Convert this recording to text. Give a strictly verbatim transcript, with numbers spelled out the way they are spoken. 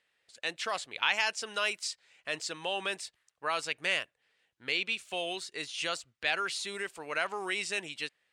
And trust me, I had some nights and some moments where I was like, man, maybe Foles is just better suited for whatever reason. He just